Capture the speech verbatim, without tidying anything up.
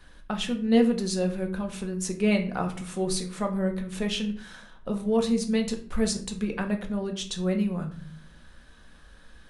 I should never deserve her confidence again after forcing from her a confession of what is meant at present to be unacknowledged to anyone.